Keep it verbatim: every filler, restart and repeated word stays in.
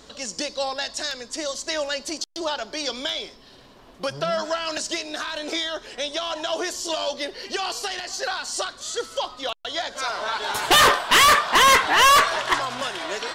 his dick all that time and still, still ain't teach you how to be a man. But third round is getting hot in here, and y'all know his slogan. Y'all say that shit, I suck shit. Fuck y'all. Yeah, time. My money, nigga.